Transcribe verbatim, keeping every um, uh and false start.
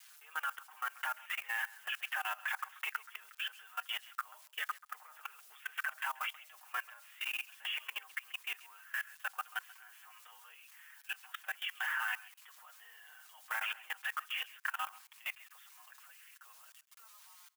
Nie ma na dokumentacji ze szpitala krakowskiego, gdzie przebywa dziecko. Jak prokurator uzyska całość tej dokumentacji, zasięgnie opinii biegłych Zakładu Medycyny Sądowej, żeby ustalić mechanizm i dokładne obrażenia tego dziecka, w jaki sposób ma zakwalifikować.